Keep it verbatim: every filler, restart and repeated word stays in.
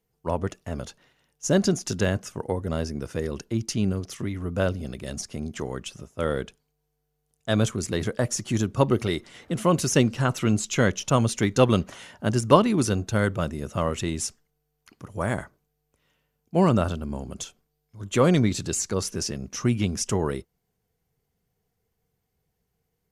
Robert Emmet, sentenced to death for organising the failed eighteen oh three rebellion against King George the Third. Emmet was later executed publicly in front of Saint Catherine's Church, Thomas Street, Dublin, and his body was interred by the authorities. But where? More on that in a moment. Well, joining me to discuss this intriguing story